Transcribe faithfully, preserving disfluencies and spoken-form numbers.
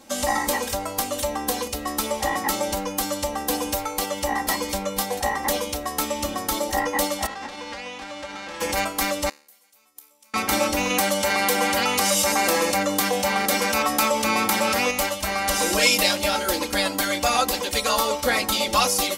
Way down yonder in the cranberry bog lived a big old cranky boss. He